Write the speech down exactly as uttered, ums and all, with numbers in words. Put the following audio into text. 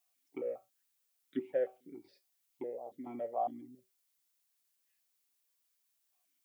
der Geschäft ist, so aus meiner Wahrnehmung.